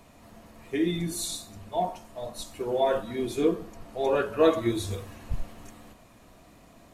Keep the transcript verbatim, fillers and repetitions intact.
He is not a steroid user or a drug user.